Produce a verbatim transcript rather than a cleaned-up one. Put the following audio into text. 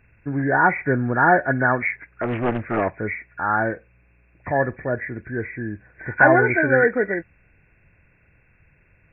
we asked him, when I announced I was running for office, I called a pledge to the P S C. I want to say really quickly,